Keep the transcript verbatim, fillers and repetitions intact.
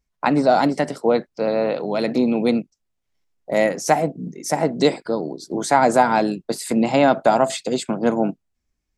عندي عندي تلات اخوات، آه، ولدين وبنت. آه، ساعة ساعة ضحك و- وساعة زعل، بس في النهاية ما بتعرفش تعيش من غيرهم.